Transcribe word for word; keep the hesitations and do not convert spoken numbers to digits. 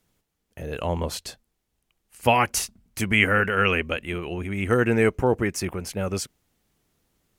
And it almost fought to be heard early, but you will be heard in the appropriate sequence. Now, this